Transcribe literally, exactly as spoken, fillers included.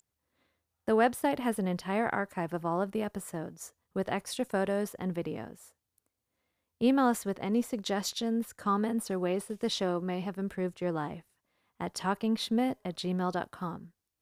The website has an entire archive of all of the episodes, with extra photos and videos. Email us with any suggestions, comments, or ways that the show may have improved your life at talking schmidt at gmail dot com.